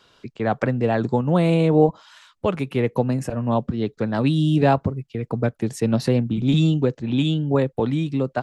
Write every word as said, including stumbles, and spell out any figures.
que quiere aprender algo nuevo, porque quiere comenzar un nuevo proyecto en la vida, porque quiere convertirse, no sé, en bilingüe, trilingüe, políglota.